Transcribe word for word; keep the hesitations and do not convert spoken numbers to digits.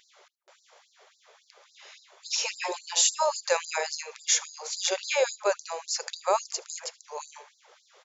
Я не нашел, домой один пришел. Сожалею об этом, согревал тебя теплом.